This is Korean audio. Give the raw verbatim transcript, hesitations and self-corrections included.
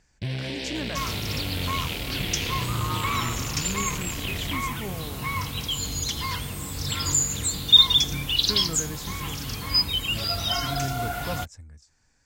큰 날 심수고 그런 노래를 심수고 부르는 것과 마찬가지.